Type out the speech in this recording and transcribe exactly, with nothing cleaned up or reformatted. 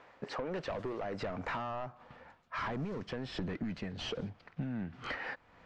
从一个角度来讲，他还没有真实的遇见神。嗯。